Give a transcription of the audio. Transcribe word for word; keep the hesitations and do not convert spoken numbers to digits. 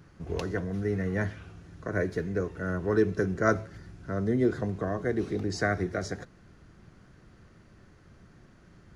của dòng âm ly này nha. Có thể chỉnh được uh, volume từng kênh. Uh, nếu như không có cái điều khiển từ xa thì ta sẽ